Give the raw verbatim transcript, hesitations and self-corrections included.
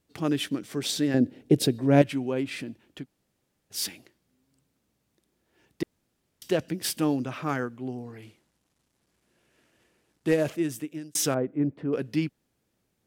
punishment for sin. It's a graduation to blessing. Stepping stone to higher glory. Death is the insight into a deep